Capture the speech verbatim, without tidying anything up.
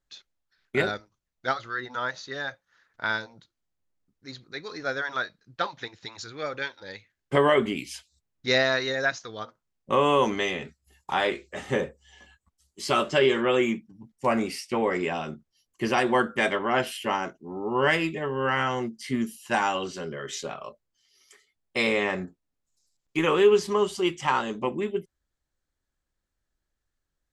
Yeah, um, that was really nice. Yeah, and these they got these like they're in like dumpling things as well, don't they? Pierogies. Yeah, yeah, that's the one. Oh man, I so I'll tell you a really funny story. Um, because I worked at a restaurant right around two thousand or so, and you know it was mostly Italian, but we would